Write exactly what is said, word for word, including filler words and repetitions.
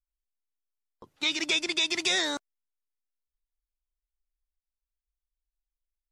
Giggity, giggity, giggity, goo.